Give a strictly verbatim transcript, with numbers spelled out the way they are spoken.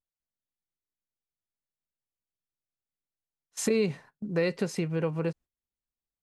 Sí, de hecho sí, pero por eso